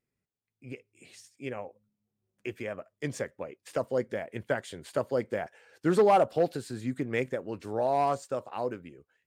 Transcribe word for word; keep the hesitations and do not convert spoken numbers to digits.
you know, if you have an insect bite, stuff like that, infection, stuff like that. There's a lot of poultices you can make that will draw stuff out of you.